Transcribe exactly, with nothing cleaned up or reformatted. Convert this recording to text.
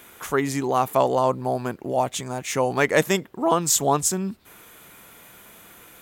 crazy laugh out loud moment watching that show. Like, I think Ron Swanson